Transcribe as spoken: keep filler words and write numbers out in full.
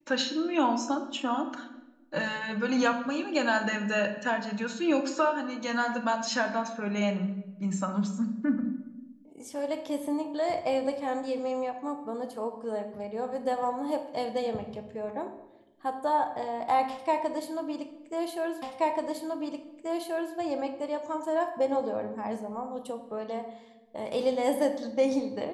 Taşınmıyor olsan şu an, eee, böyle yapmayı mı genelde evde tercih ediyorsun yoksa hani genelde ben dışarıdan söyleyenim insanı mısın? Şöyle kesinlikle evde kendi yemeğimi yapmak bana çok zevk veriyor ve devamlı hep evde yemek yapıyorum. Hatta e, erkek arkadaşımla birlikte yaşıyoruz. Erkek arkadaşımla birlikte yaşıyoruz ve yemekleri yapan taraf ben oluyorum her zaman. O çok böyle e, eli lezzetli değildir.